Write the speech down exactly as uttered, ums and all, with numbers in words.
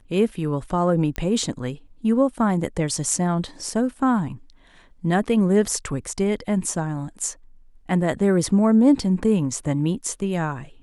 If you will follow me patiently, you will find that there's a sound so fine, nothing lives twixt it and silence, and that there is more meant in things than meets the eye.